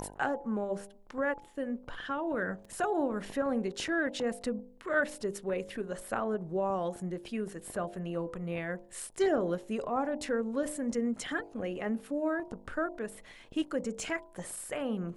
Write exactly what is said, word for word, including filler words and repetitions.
utmost breadth and power, so overfilling the church as to burst its way through the solid walls and diffuse itself in the open air. Still, if the auditor listened intently and for the purpose, he could detect the same